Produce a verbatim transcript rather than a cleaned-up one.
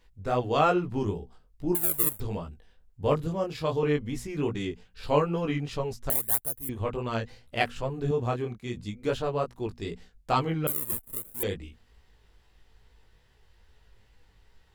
The wall bureau, পূর্ব বর্ধমান। বর্ধমান শহরে BC রোডে স্বর্ণ ঋণ সংস্থায় ডাকাতির ঘটনায় এক সন্দেহভাজনকে জিজ্ঞাসাবাদ করতে তামিলনাড়ু